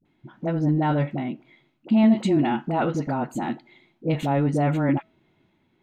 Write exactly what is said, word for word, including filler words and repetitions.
That was another thing. Can of tuna, that was a godsend. If I was ever in